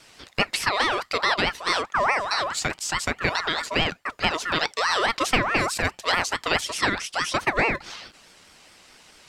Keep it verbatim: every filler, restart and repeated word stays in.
Absolut, och det är för att sätta sig på en sväl upplevelse med det är inte så att jag sätter det så största så för mig.